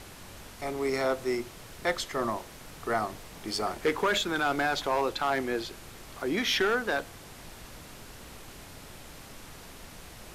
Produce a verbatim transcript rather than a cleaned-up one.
and we have the external ground design. A question that I'm asked all the time is, are you sure that